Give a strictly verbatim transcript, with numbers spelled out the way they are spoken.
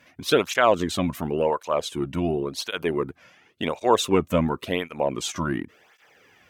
instead of challenging someone from a lower class to a duel, instead they would, you know, horsewhip them or cane them on the street.